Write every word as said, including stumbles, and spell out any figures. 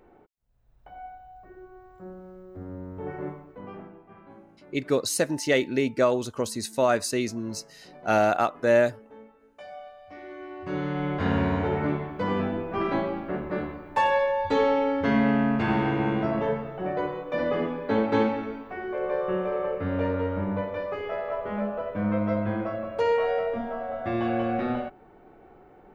He'd got seventy-eight league goals across his five seasons uh, up there.